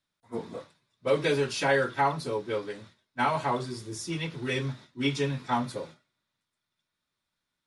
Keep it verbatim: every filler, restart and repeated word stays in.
Bow Desert Shire Council building now houses the Scenic Rim Region Council.